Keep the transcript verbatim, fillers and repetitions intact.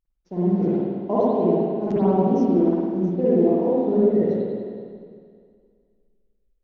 Senator, Austria, Andalusia, and Syria also exist.